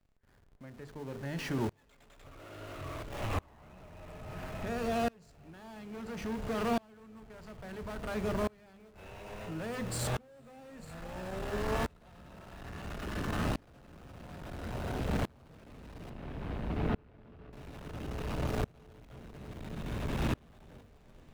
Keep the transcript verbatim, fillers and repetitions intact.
मेंटेस को करते हैं शुरू। नया एंगल से शूट कर रहा हूँ, आई डोंट नो कैसा, पहली बार ट्राई कर रहा हूँ ये एंगल। Let's go guys.